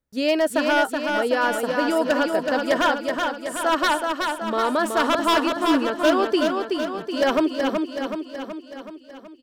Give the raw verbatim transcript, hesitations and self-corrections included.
येन सह मया सहयोगः कर्तव्यः सः मम सहभागित्वं न करोति।